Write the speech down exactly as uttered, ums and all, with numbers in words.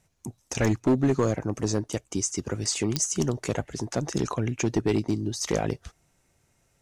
Tra il pubblico erano presenti artisti, professionisti nonché rappresentanti del Collegio dei Periti Industriali.